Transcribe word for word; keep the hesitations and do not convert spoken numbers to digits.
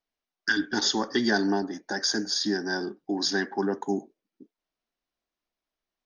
Elle perçoit également des taxes additionnelles aux impôts locaux.